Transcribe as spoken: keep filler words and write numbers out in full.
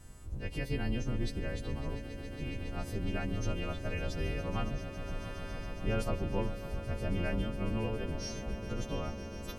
De aquí a cien años no existirá esto, Manolo. Y hace mil años había las carreras de romanos. Y ahora está el fútbol. De aquí a mil años no, no lo veremos. Pero esto va.